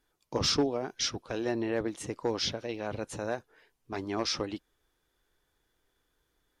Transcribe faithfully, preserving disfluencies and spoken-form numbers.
Osuga sukaldean erabiltzeko osagai garratza da, baina oso elikagaia.